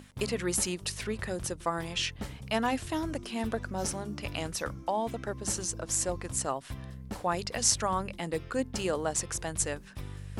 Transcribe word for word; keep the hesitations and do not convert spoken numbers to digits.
It had received three coats of varnish, and I found the cambric muslin to answer all the purposes of silk itself, quite as strong and a good deal less expensive.